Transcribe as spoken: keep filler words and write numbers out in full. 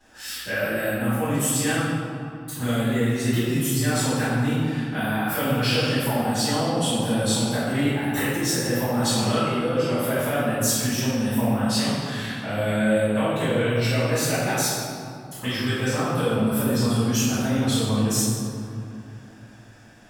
Euh, dans le fond, l'étudiant, euh, les, les équipes d'étudiants sont amenées euh, à faire une recherche d'informations, sont, euh, sont appelés à traiter cette information-là, et là, je leur fais faire de la diffusion de l'information. Euh, donc, euh, je leur laisse la place. Et je vous les présente, on a fait des entrevues ce matin sur vendredi.